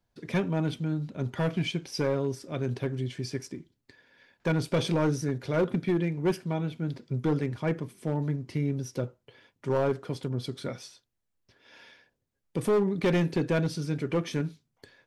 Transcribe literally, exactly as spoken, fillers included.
account management, and partnership sales at Integrity three sixty. Dennis specializes in cloud computing, risk management, and building high-performing teams that drive customer success. Before we get into Dennis's introduction,